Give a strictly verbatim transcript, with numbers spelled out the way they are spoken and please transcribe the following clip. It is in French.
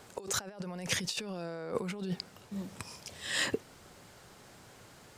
au travers de mon écriture euh, aujourd'hui.